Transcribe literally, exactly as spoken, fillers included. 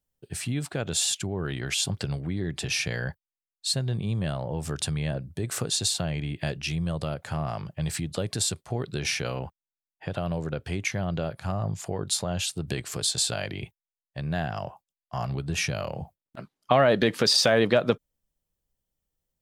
If you've got a story or something weird to share, send an email over to me at bigfoot society at gmail dot com. And if you'd like to support this show, head on over to patreon.com forward slash the Bigfoot Society. And now, on with the show. All right, Bigfoot Society, I've got the